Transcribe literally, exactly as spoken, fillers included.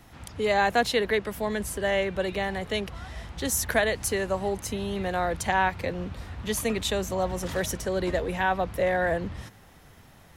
Yeah, I thought she had a great performance today, but again, I think just credit to the whole team and our attack, and I just think it shows the levels of versatility that we have up there. And